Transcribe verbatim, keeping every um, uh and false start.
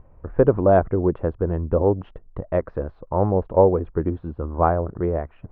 A fit of laughter which has been indulged to excess almost always produces a violent reaction.